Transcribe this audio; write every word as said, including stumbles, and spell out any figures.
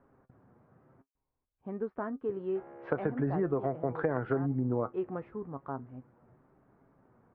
Ça fait plaisir de rencontrer un joli Minois.